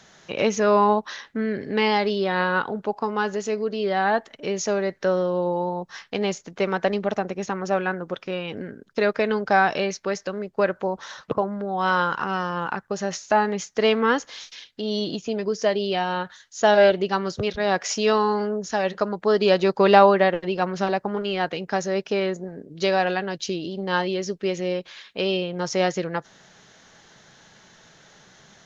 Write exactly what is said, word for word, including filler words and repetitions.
Eso mm, me daría un poco más de seguridad, eh, sobre todo en este tema tan importante que estamos hablando, porque mm, creo que nunca he expuesto mi cuerpo como a, a- a cosas tan extremas y, y sí me gustaría saber, digamos, mi reacción, saber cómo podría yo colaborar, digamos, a la comunidad en caso de que mm, llegara la noche y nadie supiese, eh, no sé, hacer una